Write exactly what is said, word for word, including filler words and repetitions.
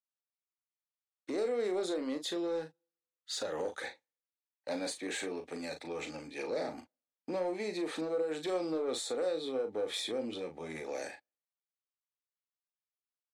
Первой его заметила сорока. Она спешила по неотложным делам, но, увидев новорожденного, сразу обо всем забыла.